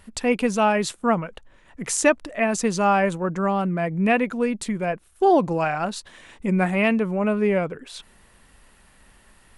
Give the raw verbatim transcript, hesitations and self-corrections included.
take his eyes from it, except as his eyes were drawn magnetically to that full glass in the hand of one of the others.